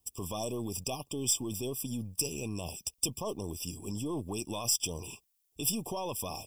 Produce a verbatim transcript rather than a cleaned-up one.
provider with doctors who are there for you day and night to partner with you in your weight loss journey. If you qualify,